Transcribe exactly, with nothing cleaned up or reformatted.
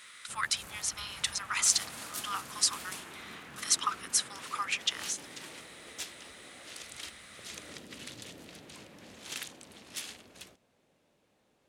fourteen years of age, was arrested in the Rue de la Poissonnerie with his pockets full of cartridges.